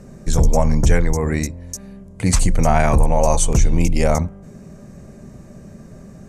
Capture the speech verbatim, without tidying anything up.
Season one in January. Please keep an eye out on all our social media.